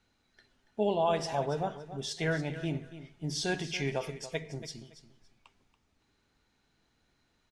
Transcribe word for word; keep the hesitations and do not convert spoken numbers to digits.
All eyes, however, were staring at him in certitude of expectancy.